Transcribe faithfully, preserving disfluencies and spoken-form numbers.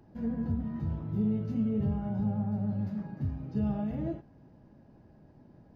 जाए